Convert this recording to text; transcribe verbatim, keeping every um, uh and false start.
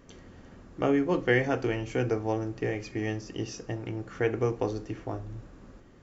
but we work very hard to ensure the volunteer experience is an incredible positive one